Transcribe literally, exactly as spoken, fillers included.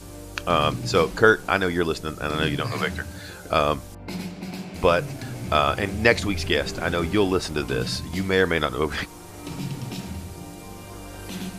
Um, so, Kurt, I know you're listening, and I know you don't know Victor. Um, but, uh, and next week's guest, I know you'll listen to this. You may or may not know